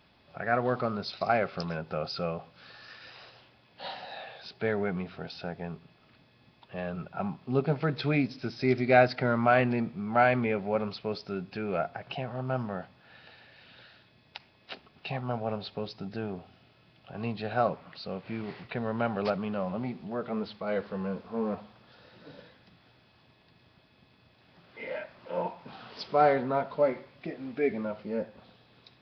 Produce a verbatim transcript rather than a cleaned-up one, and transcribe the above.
I gotta work on this fire for a minute though, so just bear with me for a second. And I'm looking for tweets to see if you guys can remind me, remind me of what I'm supposed to do. I, I can't remember. Can't remember what I'm supposed to do. I need your help. So if you can remember, let me know. Let me work on this fire for a minute. Hold on. Yeah. Oh, this fire's not quite getting big enough yet.